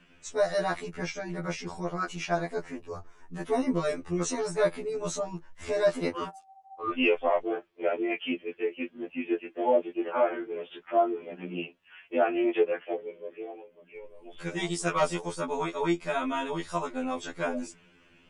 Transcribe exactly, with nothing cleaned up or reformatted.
سوپای عێراقی پێشڕەوی لە بەشی خۆڕهەڵاتی شارەکە کردووە. دەتوانین بڵێن پرۆسەی ڕزگارکردنی مووسڵ خێراترێ بێت؟ هي صعبة يعني أكيد بالتأكيد نتيجة تواجد العائد من السكان المدنيين يعني يوجد أكثر من مليون ومليون ونصف. کردێکی سەربازی قورسە بەهۆی ئەوەی کە ئامانەوەی خەڵک لە ناوچەکە